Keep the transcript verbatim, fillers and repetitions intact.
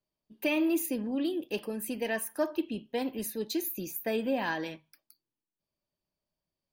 Tennis e Wuling e considera Scottie Pippen il suo cestista ideale.